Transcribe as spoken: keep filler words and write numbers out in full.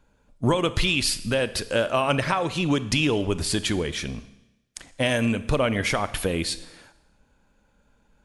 wrote a piece that uh, on how he would deal with the situation and put on your shocked face,